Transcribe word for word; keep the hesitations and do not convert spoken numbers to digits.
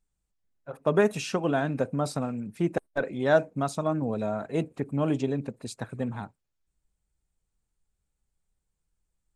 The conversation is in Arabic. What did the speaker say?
في طبيعة الشغل عندك مثلا في ترقيات مثلا، ولا ايه التكنولوجي اللي انت بتستخدمها؟